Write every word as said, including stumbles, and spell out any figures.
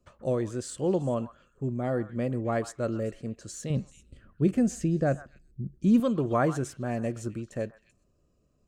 Or is it Solomon who married many wives that led him to sin? We can see that even the wisest man exhibited